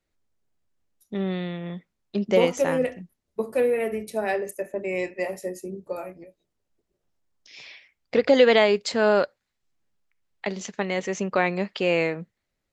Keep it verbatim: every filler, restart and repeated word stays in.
Mm, ¿Vos qué le hubiera- interesante. vos qué le hubieras dicho a la Stephanie de hace cinco años? Creo que le hubiera dicho a la Estefanía hace cinco años que